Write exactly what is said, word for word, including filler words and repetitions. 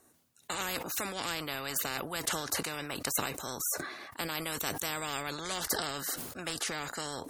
I, from what I know, is that we're told to go and make disciples. And I know that there are a lot of matriarchal